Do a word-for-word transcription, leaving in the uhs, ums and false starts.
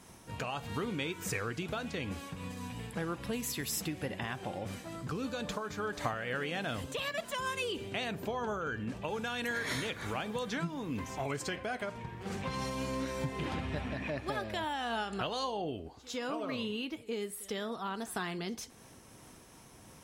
Goth roommate Sarah D. Bunting. I replaced your stupid apple. Glue gun torturer Tara Ariano. Damn it, Donnie! And former oh niner Nick Reinwell-Jones. Always take backup. Welcome. Hello. Joe Hello. Reed is still on assignment.